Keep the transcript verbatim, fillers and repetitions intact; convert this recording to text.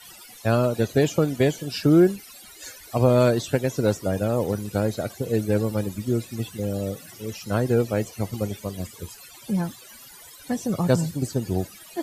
Ja, das wäre schon, wäre schon schön, aber ich vergesse das leider und da ich aktuell selber meine Videos nicht mehr so schneide, weiß ich noch immer nicht, wann was ist. Ja, das ist in Ordnung. Das ist ein bisschen doof.